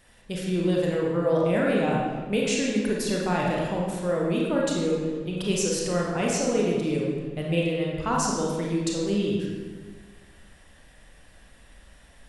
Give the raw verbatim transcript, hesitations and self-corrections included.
If you live in a rural area, make sure you could survive at home for a week or two in case a storm isolated you and made it impossible for you to leave.